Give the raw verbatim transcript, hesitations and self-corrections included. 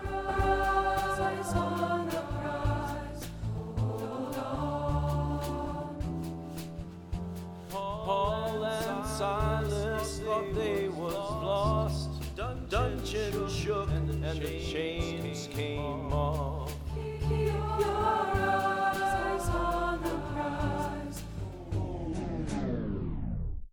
Paul and Silas thought they was lost. Dungeon shook and the, and the chains came off. Keep your eyes on the prize.